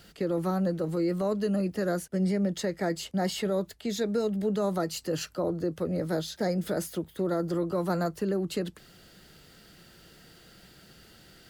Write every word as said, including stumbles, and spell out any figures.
kierowany do wojewody. No i teraz będziemy czekać na środki, żeby odbudować te szkody, ponieważ ta infrastruktura drogowa na tyle ucierpiała.